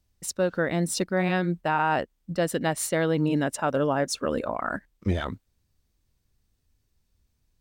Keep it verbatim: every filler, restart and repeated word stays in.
Facebook or Instagram, that doesn't necessarily mean that's how their lives really are. Yeah.